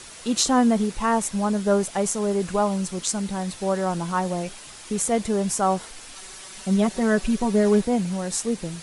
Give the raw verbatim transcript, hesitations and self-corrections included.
Each time that he passed one of those isolated dwellings which sometimes border on the highway, he said to himself, "And yet there are people there within who are sleeping."